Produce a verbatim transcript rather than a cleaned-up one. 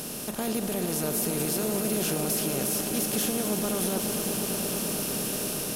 о либерализации визового режима с ЕС. Из Кишинева Бороза.